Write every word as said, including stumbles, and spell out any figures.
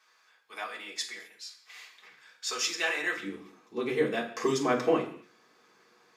without any experience. So she's got an interview. Look at here. That proves my point.